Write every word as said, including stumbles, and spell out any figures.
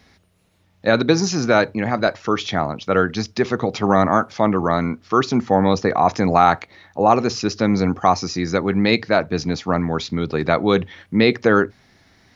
Yeah, the businesses that, you know, have that first challenge, that are just difficult to run, aren't fun to run, first and foremost, they often lack a lot of the systems and processes that would make that business run more smoothly, that would make their